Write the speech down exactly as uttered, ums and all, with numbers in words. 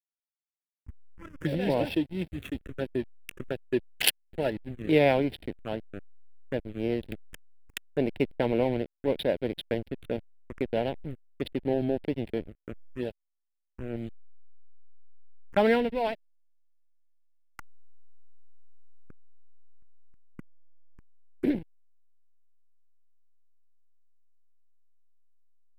Well, she usually shoots competitive, competitive plays, isn't it? Yeah, I used to play for seven years, and then the kids come along and it works out a bit expensive, so I give that up and just did more and more pigeon shooting. So, yeah. Um, coming on the right.